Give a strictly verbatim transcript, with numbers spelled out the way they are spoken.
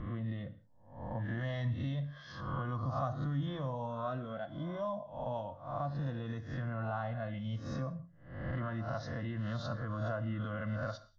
quindi complimenti. Quello che ho fatto io, allora io ho fatto delle lezioni online all'inizio, prima di trasferirmi. Io sapevo già di dovermi trasferire